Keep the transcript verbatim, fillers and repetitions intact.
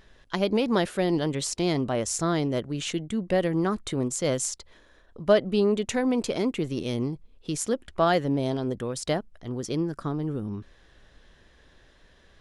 I had made my friend understand by a sign that we should do better not to insist, but being determined to enter the inn, he slipped by the man on the doorstep and was in the common room.